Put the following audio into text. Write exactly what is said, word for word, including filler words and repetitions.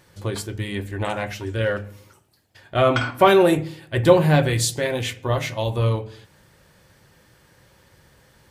place to be if you're not actually there. Um, finally, I don't have a Spanish brush, although